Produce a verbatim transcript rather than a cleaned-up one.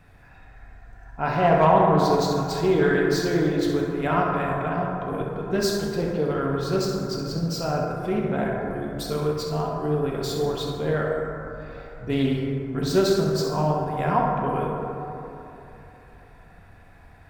I have on resistance here in series with the op-amp output, but this particular resistance is inside the feedback loop, so it's not really a source of error. The resistance on the output